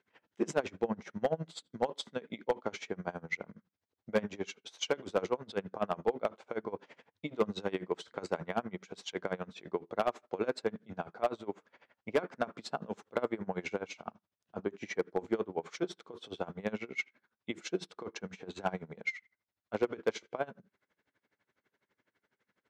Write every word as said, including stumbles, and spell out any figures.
Ty zaś bądź mocny i okaż się mężem. Będziesz strzegł zarządzeń Pana Boga Twego, idąc za Jego wskazaniami, przestrzegając Jego praw, poleceń i nakazów, jak napisano w prawie Mojżesza, aby Ci się powiodło wszystko, co zamierzysz i wszystko, czym się zajmiesz, ażeby też Pan,